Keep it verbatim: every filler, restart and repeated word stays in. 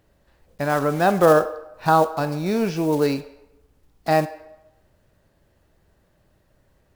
And I remember how unusually and